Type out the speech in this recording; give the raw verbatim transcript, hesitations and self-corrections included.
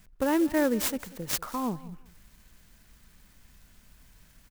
But I'm fairly sick of this crawling.